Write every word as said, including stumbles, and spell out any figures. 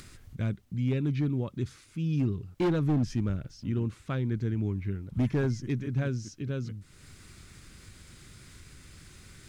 that the energy and what they feel in a Vincy Mass, you don't find it anymore in Trinidad, because it, it has it has